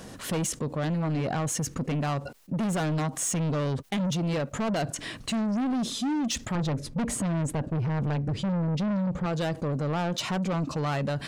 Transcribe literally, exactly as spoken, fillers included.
Facebook or anyone else is putting out, these are not single engineer products, to really huge projects, big science that we have, like the Human Genome Project or the Large Hadron Collider,